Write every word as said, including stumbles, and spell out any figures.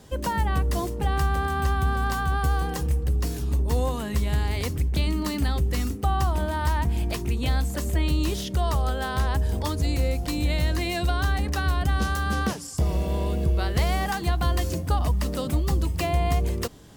Para comprar. Olha, é pequeno e não tem bola, é criança sem escola. Onde é que ele vai parar? Só no balé, olha a bala de coco, todo mundo quer.